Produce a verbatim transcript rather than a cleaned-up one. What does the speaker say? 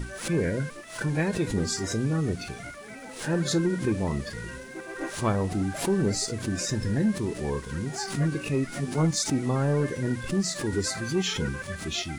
Here, combativeness is a nullity, absolutely wanting, while the fullness of the sentimental organs indicate at once the mild and peaceful disposition of the sheep.